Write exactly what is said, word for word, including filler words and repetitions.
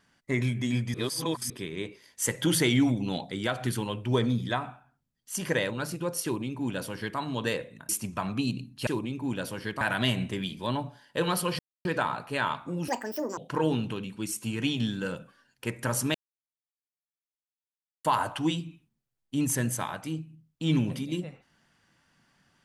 Il, il discorso è che se tu sei uno e gli altri sono duemila, si crea una situazione in cui la società moderna, questi bambini, in cui la società chiaramente vivono, è una società che ha uso e consumo pronto di questi reel che trasmettono fatui, insensati, inutili.